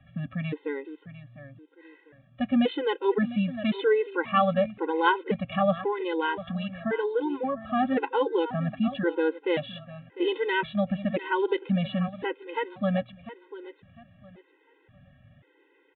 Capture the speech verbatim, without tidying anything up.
to the producers. The commission that oversees fisheries for halibut from Alaska to California last week heard a little more positive outlook on the future of those fish. The International Pacific Halibut Commission sets catch limits